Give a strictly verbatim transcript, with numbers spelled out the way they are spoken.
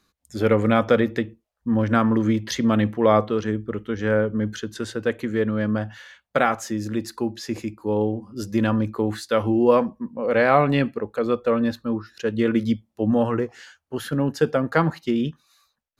Zrovna tady teď možná mluví tři manipulátoři, protože my přece se taky věnujeme práci s lidskou psychikou, s dynamikou vztahů a reálně, prokazatelně jsme už řadě lidí pomohli posunout se tam, kam chtějí.